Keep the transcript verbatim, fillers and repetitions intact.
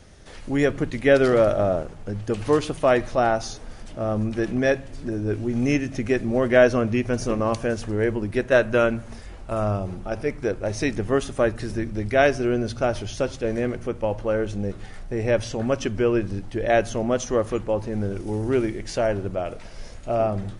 We have put together a, a, a diversified class um, that met, that we needed to get more guys on defense and on offense. We were able to get that done. Um, I think that I say diversified because the, the guys that are in this class are such dynamic football players, and they, they have so much ability to, to add so much to our football team that we're really excited about it. Um,